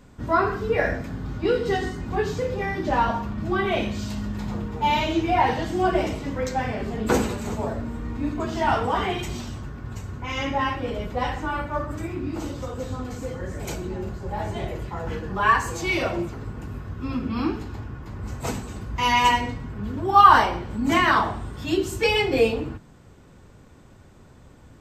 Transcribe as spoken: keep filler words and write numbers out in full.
From here, you just push the carriage out one inch. And yeah, just one inch. Just break back in. You push it out one inch and back in. If that's not appropriate for you, you just focus on the sit and stand. So that's it. Last two. Mm-hmm. And one. Now, keep standing.